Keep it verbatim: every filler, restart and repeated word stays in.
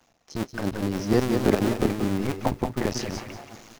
Type indonésienne de la Nouvelle-Guinée en population.